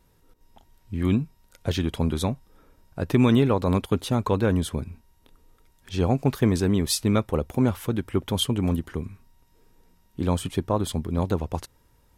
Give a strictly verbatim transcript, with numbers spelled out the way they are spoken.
Yoon, âgé de trente-deux ans, a témoigné lors d'un entretien accordé à News One. J'ai rencontré mes amis au cinéma pour la première fois depuis l'obtention de mon diplôme. Il a ensuite fait part de son bonheur d'avoir participé.